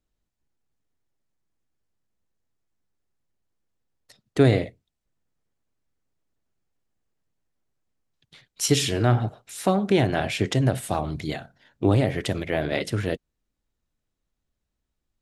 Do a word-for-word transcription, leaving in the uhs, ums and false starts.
对，其实呢，方便呢是真的方便，我也是这么认为，就是